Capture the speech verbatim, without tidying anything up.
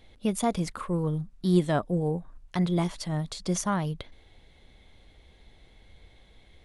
He had said his cruel either or and left her to decide.